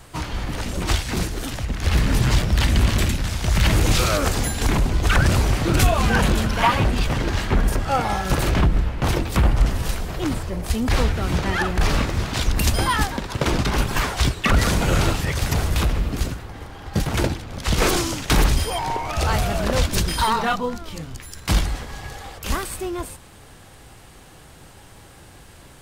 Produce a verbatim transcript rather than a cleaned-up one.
Instancing photon barrier. I have located uh. double kill. Casting a